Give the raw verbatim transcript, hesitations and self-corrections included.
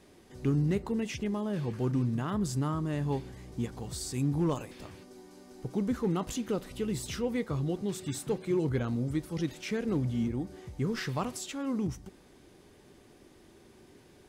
do nekonečně malého bodu nám známého jako singularita. Pokud bychom například chtěli z člověka hmotnosti sto kilogramů vytvořit černou díru, jeho Schwarzschildův